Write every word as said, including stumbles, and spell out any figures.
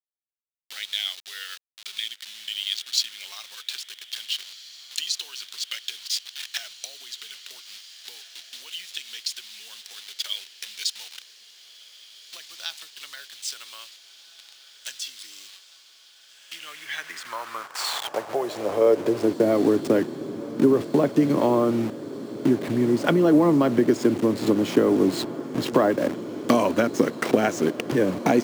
right now where the Native community is receiving a lot of artistic attention. These stories and perspectives have always been important, but what do you think makes them more important to tell in this moment? Like with African American cinema and T V, you know, you had these moments like Boys in the Hood, things like that, where it's like you're reflecting on your communities. I mean, like one of my biggest influences on the show was was Friday. Oh, that's a classic. Yeah. I